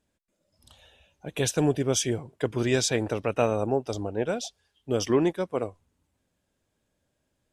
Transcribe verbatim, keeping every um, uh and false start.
Aquesta motivació, que podria ser interpretada de moltes maneres, no és l'única, però.